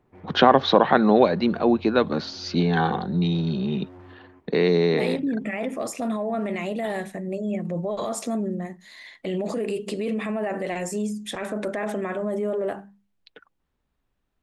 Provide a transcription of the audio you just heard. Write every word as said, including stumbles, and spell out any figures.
ما كنتش اعرف صراحة ان هو قديم قوي كده، بس يعني لا يا إيه. ابني، انت عارف اصلا هو من عيلة فنية، باباه اصلا المخرج الكبير محمد عبد العزيز. مش عارفة انت تعرف المعلومة دي ولا لا؟